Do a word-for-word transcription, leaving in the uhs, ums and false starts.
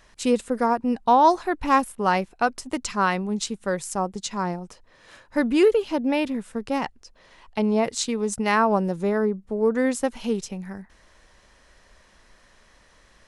She had forgotten all her past life up to the time when she first saw the child. Her beauty had made her forget, and yet she was now on the very borders of hating her.